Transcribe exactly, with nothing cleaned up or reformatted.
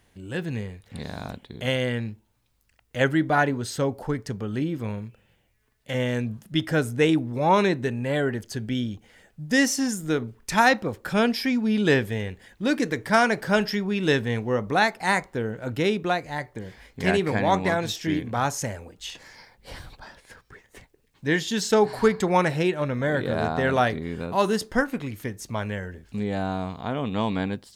living in. Yeah, dude. And everybody was so quick to believe him, and because they wanted the narrative to be, this is the type of country we live in. Look at the kind of country we live in, where a black actor, a gay black actor, can't yeah, even can't walk even down walk the street, street and buy a sandwich. Yeah, they're just so quick to want to hate on America yeah, that they're like, dude, oh, this perfectly fits my narrative. Yeah, I don't know, man. It's